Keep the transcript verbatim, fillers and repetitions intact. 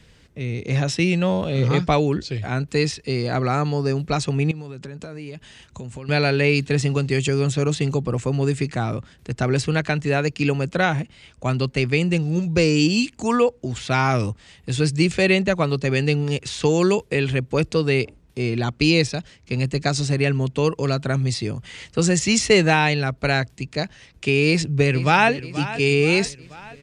Eh, es así, ¿no, eh, eh, Paul? Sí. Antes eh, hablábamos de un plazo mínimo de treinta días, conforme a la ley trescientos cincuenta y ocho guion cero cinco, pero fue modificado. Te establece una cantidad de kilometraje cuando te venden un vehículo usado. Eso es diferente a cuando te venden solo el repuesto de Eh, la pieza, que en este caso sería el motor o la transmisión. Entonces sí se da en la práctica que es verbal, es verbal y que verbal, es verbal.